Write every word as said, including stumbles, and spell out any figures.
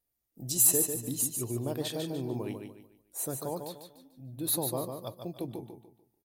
dix-sept BIS rue Maréchal Montgomery, cinquante, deux cent vingt à Pontaubault